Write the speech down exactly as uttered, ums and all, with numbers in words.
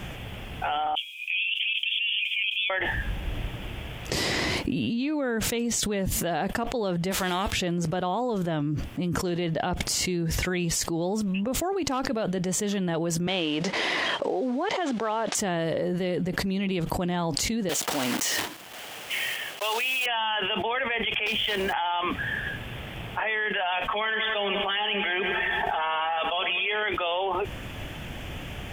Uh, you were faced with a couple of different options, but all of them included up to three schools. Before we talk about the decision that was made, what has brought uh, the, the community of Quesnel to this point? Well, we, uh, the Board of Education, um, hired a Cornerstone Planning Group uh, about a year ago